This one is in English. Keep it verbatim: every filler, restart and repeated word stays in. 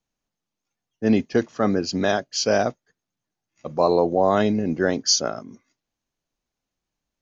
Then he took from his knapsack a bottle of wine and drank some.